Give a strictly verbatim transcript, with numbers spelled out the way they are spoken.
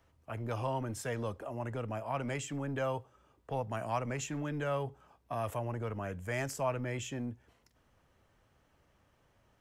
I can go home and say, look, I want to go to my automation window, pull up my automation window. Uh, if I want to go to my advanced automation,